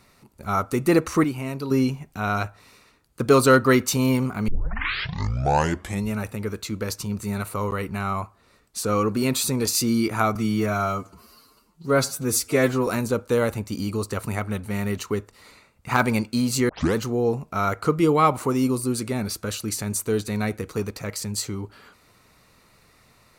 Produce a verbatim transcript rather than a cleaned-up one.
Uh, they did it pretty handily. Uh, the Bills are a great team. I mean, in my opinion, I think are the two best teams in the N F L right now. So it'll be interesting to see how the uh, rest of the schedule ends up there. I think the Eagles definitely have an advantage with having an easier schedule. Uh, could be a while before the Eagles lose again, especially since Thursday night they play the Texans, who